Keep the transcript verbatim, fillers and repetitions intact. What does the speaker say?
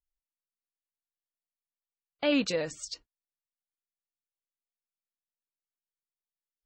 ageist,